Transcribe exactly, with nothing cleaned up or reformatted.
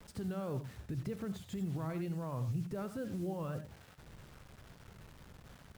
to know the difference between right and wrong. He doesn't want